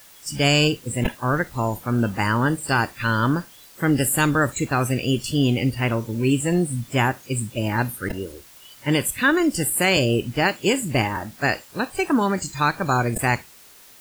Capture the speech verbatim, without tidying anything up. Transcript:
Today is an article from the balance dot com from December of two thousand eighteen entitled Reasons Debt is Bad for You. And it's common to say debt is bad, but let's take a moment to talk about exact